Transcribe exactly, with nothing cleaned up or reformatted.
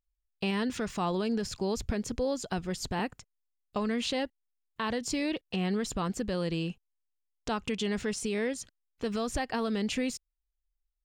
and for following the school's principles of respect, ownership, attitude, and responsibility. Doctor Jennifer Sears, the Vilsack Elementary